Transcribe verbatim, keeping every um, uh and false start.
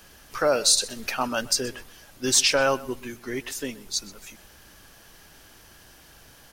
impressed and commented, "This child will do great things in the future."